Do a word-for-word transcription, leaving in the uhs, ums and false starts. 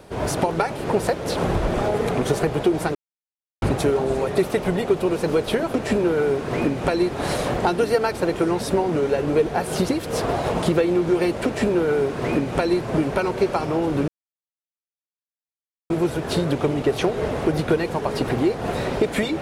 Sportback concept, donc ce serait plutôt une cinq. On va tester le public autour de cette voiture, toute une, une palette. Un deuxième axe avec le lancement de la nouvelle Assist qui va inaugurer toute une, une palette, une palanquée pardon, de nouveaux outils de communication, Audi Connect en particulier. Et puis